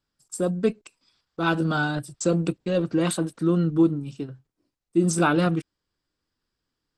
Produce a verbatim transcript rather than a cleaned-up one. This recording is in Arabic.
تتسبك. بعد ما تتسبك كده بتلاقيها خدت لون بني كده، تنزل عليها